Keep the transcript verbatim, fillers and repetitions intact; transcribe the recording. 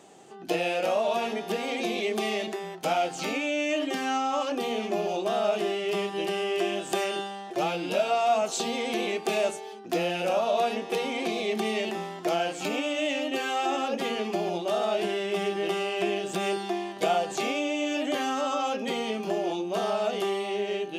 درای دیمین بجیلیانی مولای دیزل کلاچی پس درای دیمین بجیلیانی مولای دیزل بجیلیانی مولای